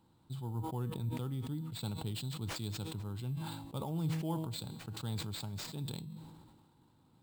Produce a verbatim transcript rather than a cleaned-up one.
were reported in thirty-three percent of patients with C S F diversion, but only four percent for transverse sinus stenting.